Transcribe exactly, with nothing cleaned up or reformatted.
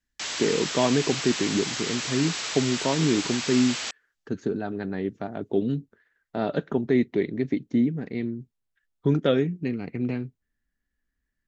kiểu coi mấy công ty tuyển dụng thì em thấy không có nhiều công ty thực sự làm ngành này, và cũng ờ, ít công ty tuyển cái vị trí mà em hướng tới, nên là em đang